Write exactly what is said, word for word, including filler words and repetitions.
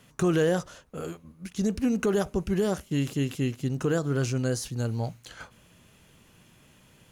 colère, euh, qui n'est plus une colère populaire, qui, qui, qui, qui est une colère de la jeunesse finalement.